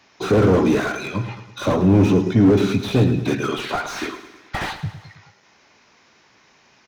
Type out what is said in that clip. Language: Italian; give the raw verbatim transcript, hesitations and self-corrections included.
ferroviario fa un uso più efficiente dello spazio.